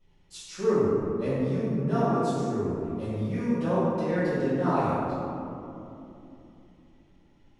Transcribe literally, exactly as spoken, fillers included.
It's true, and you know it's true, and you don't dare to deny it.